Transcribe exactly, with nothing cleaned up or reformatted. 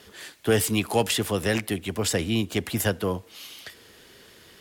το εθνικό ψηφοδέλτιο και πώς θα γίνει και ποιοι θα το